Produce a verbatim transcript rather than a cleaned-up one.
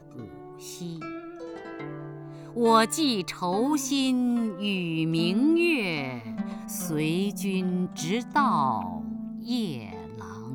不息。我寄愁心与明月，随君直到夜郎。